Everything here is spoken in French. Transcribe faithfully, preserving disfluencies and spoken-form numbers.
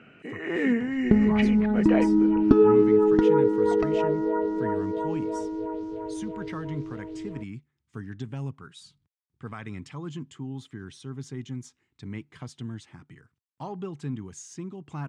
My diapers. Removing friction and frustration for your employees. Supercharging productivity for your developers. Providing intelligent tools for your service agents to make customers happier. All built into a single platform.